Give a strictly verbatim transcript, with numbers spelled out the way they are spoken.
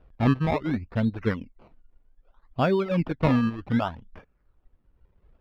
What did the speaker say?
and more eat and drink. I will entertain you tonight.